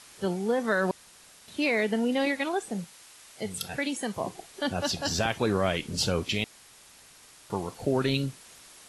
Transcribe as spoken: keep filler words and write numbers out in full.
deliver what you hear, then we know you're going to listen. It's that, pretty simple. That's exactly right. And so, Jan, for recording